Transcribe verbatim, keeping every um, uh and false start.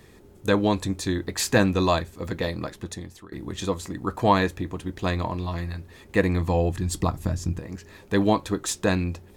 they're wanting to extend the life of a game like Splatoon three, which is obviously requires people to be playing it online and getting involved in Splatfest and things. They want to extend